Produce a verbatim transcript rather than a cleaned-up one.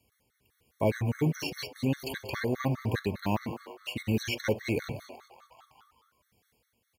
Bei den Olympischen Spielen tritt Taiwan unter dem Namen „Chinesische Taipei“ an.